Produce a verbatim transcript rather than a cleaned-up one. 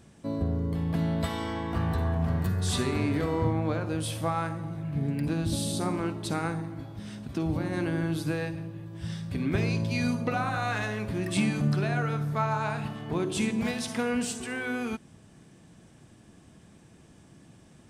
Say your weather's fine in the summertime, but the winter's there can make you blind. Could you clarify what you'd misconstrue?